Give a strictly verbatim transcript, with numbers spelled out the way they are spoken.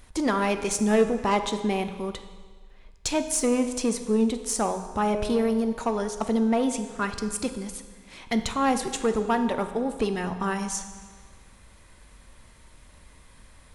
denied this noble badge of manhood. Ted soothed his wounded soul by appearing in collars of an amazing height and stiffness, and ties which were the wonder of all female eyes.